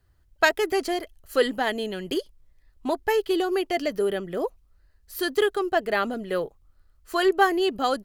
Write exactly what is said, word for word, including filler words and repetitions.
పకదఝర్ ఫుల్బానీ నుండి ముప్పై కిలోమీటర్ల దూరంలో సుద్రుకుంప గ్రామంలో ఫుల్బానీ బౌద్ధ్